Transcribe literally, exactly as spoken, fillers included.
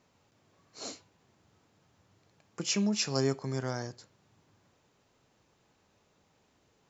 почему человек умирает